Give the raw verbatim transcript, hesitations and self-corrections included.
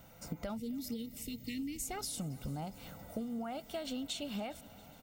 Então vamos logo focar nesse assunto, né? Como é que a gente